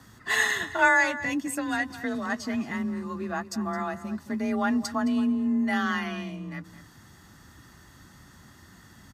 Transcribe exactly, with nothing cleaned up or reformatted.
All right, thank you so much for watching, and we will be back tomorrow, I think, for day one twenty-nine.